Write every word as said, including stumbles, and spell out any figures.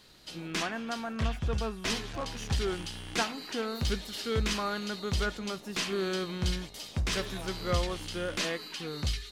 Mein Name hast du aber super gestöhnt. Danke. Bitte schön, meine Bewertung lass dich wirben. Ich hab die sogar aus der Ecke.